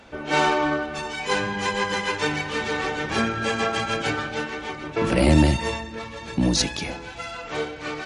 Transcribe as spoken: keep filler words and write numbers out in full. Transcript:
Время музыки.